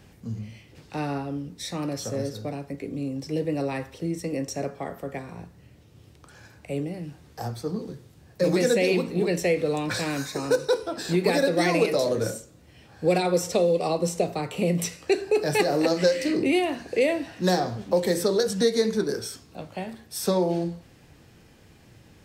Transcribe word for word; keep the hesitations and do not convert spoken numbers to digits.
Mm-hmm. Um, Shauna, Shauna says, said. What I think it means, living a life pleasing and set apart for God. Amen. Absolutely. You've been, saved, deal, you've been saved a long time, Shauna. You got the right answers. All of that. What I was told, all the stuff I can't do. I love that too. Yeah, yeah. Now, okay, so let's dig into this. Okay. So